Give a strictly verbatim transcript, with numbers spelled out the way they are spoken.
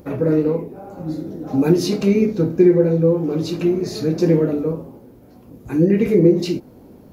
ఆపడంలో, మనిషికి తృప్తినివ్వడంలో, మనిషికి స్వేచ్ఛనివ్వడంలో అన్నిటికీ మించి